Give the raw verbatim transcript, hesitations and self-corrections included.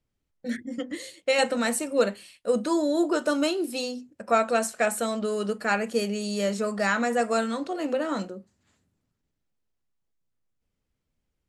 É, eu tô mais segura. O do Hugo eu também vi com a classificação do, do cara que ele ia jogar, mas agora eu não tô lembrando.